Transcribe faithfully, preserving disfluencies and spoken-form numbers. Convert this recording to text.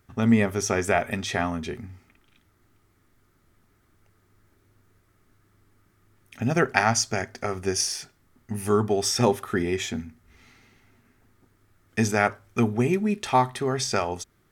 Let me emphasize that, and challenging. Another aspect of this verbal self-creation is that the way we talk to ourselves